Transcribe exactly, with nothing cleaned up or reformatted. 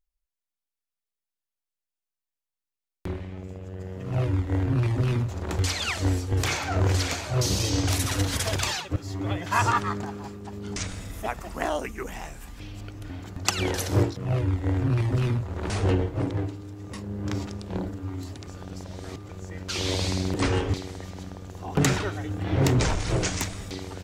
What well you have. Oh,